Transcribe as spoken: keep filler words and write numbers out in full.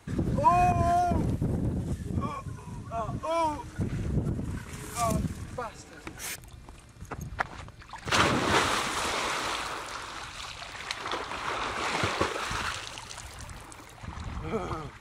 Oh! Oh! Oh! Oh! Oh, bastard.